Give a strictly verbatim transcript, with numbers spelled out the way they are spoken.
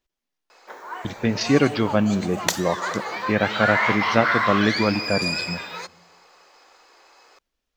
Il pensiero giovanile di Bloch era caratterizzato dall'egualitarismo.